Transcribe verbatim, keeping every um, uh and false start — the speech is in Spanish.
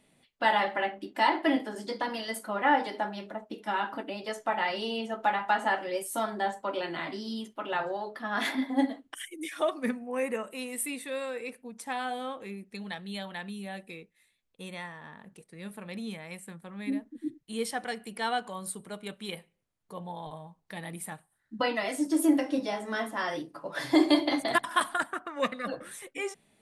para practicar, pero entonces yo también les cobraba, yo también practicaba con ellos para eso, para pasarles sondas por la nariz, por la boca. Dios, me muero. Eh, sí, yo he escuchado, eh, tengo una amiga, una amiga que era, que estudió enfermería, es enfermera, y ella practicaba con su propio pie, como canalizar. Bueno, eso yo siento que ya es más sádico. Bueno, ella